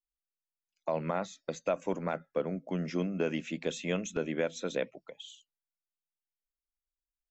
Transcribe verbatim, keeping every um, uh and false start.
El mas està format per un conjunt d'edificacions de diverses èpoques.